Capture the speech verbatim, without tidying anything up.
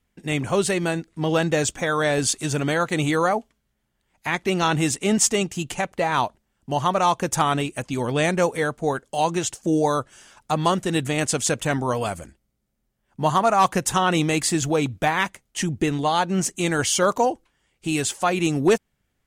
named Jose Melendez-Perez is an American hero. Acting on his instinct, he kept out Mohammed al-Qahtani at the Orlando airport August fourth, a month in advance of September eleventh. Mohammed al-Qahtani makes his way back to bin Laden's inner circle. He is fighting with